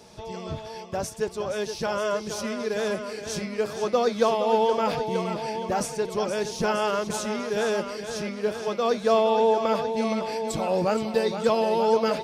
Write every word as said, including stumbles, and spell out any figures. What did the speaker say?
دست تو شمشیر شیر خدا یا مهدی، دست تو شمشیر شیر خدا یا مهدی، تابنده یا مهدی.